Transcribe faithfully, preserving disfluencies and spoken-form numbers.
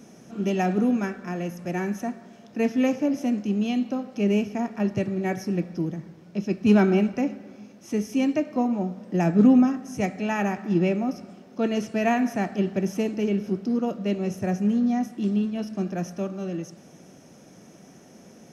De la bruma a la esperanza, refleja el sentimiento que deja al terminar su lectura. Efectivamente, se siente como la bruma se aclara y vemos con esperanza el presente y el futuro de nuestras niñas y niños con trastorno del espectro.